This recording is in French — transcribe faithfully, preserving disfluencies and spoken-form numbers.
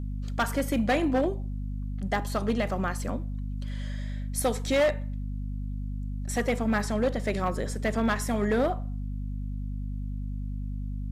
Parce que c'est bien beau d'absorber de l'information, sauf que cette information-là te fait grandir. Cette information-là